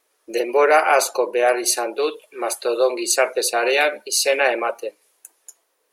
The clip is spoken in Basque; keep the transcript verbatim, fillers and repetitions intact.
Denbora asko behar izan dut Mastodon gizarte sarean izena ematen.